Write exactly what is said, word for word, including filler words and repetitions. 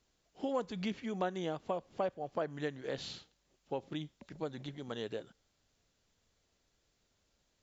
Who want to give you money ah, five five point five million U S for free? People want to give you money like that.